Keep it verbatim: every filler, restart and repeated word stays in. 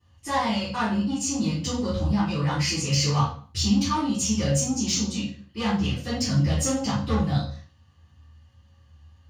在二零一七年，中国同样没有让世界失望，平超预期的经济数据，亮点纷呈的增长动能。